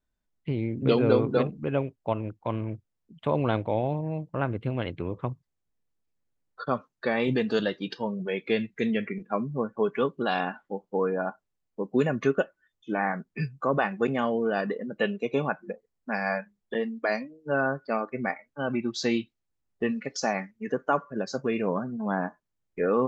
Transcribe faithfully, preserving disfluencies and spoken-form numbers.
Thì bây Đúng giờ đúng đúng. bên bên ông còn còn chỗ ông làm có có làm về thương mại điện tử không? Không, cái bên tôi là chỉ thuần về kênh kinh doanh truyền thống thôi. Hồi trước là hồi hồi, ờ, hồi cuối năm trước á, là có bàn với nhau là để mà trình cái kế hoạch để mà lên bán ờ, cho cái mảng ờ, bê hai xê trên các sàn như TikTok hay là Shopee rồi á, nhưng mà kiểu